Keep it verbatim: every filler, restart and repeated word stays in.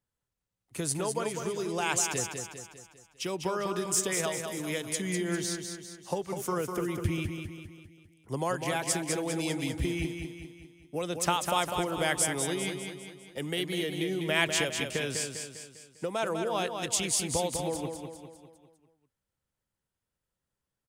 Because nobody's really lasted. Joe Burrow didn't stay healthy. We had two years hoping for a three-peat. Lamar Jackson going to win the M V P. One of the top five quarterbacks in the league. And maybe a new matchup because no matter what, the Chiefs and Baltimore would